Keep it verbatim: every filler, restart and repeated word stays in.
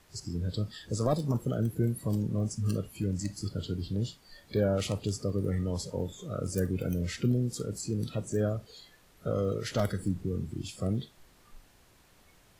das gesehen hätte. Das erwartet man von einem Film von neunzehnhundertvierundsiebzig natürlich nicht. Der schafft es darüber hinaus auch äh, sehr gut, eine Stimmung zu erzielen und hat sehr äh, starke Figuren, wie ich fand.